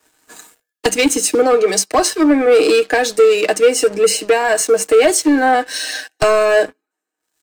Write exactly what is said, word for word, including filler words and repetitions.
ответить многими способами, и каждый ответит для себя самостоятельно.